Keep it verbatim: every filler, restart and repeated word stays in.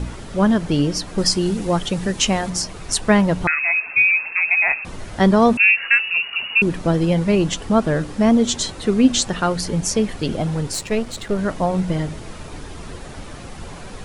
One of these, Pussy, watching her chance, sprang upon her, and all by the enraged mother, managed to reach the house in safety and went straight to her own bed.